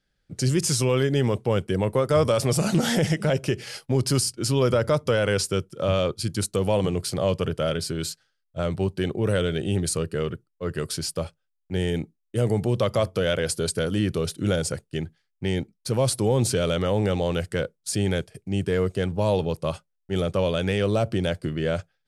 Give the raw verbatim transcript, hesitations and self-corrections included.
Siis vitsi, sulla oli niin monta pointtia. Mä katsotaan, jos mä saan kaikki. Mutta just sulla oli tää kattojärjestöt, äh, sit just toi valmennuksen autoritäärisyys. Äh, puhuttiin urheilijoiden ihmisoikeuksista. Niin ihan kun puhutaan kattojärjestöistä ja liitoista yleensäkin, niin se vastuu on siellä ja meidän ongelma on ehkä siinä, että niitä ei oikein valvota millään tavalla. Ne ei ole läpinäkyviä